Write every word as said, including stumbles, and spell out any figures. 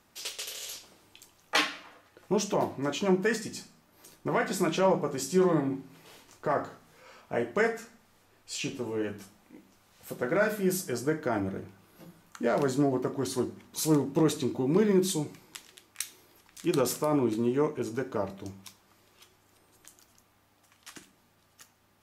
Ну что, начнем тестить. Давайте сначала потестируем, как iPad считывает фотографии с эс ди камерой. Я возьму вот такую свой, свою простенькую мыльницу и достану из нее эс ди карту.